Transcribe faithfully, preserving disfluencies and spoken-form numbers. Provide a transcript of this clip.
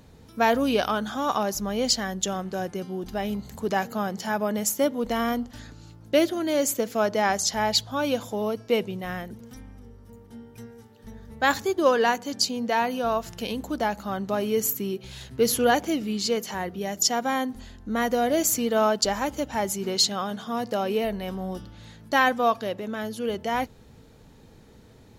و روی آنها آزمایش انجام داده بود و این کودکان توانسته بودند بدون استفاده از چشمهای خود ببینند. وقتی دولت چین دریافت که این کودکان بایستی به صورت ویژه تربیت شوند، مدارسی را جهت پذیرش آنها دایر نمود. در واقع به منظور درک